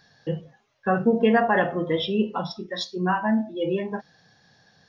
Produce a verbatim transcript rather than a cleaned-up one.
Que algú queda per a protegir els qui t'estimaven i havien de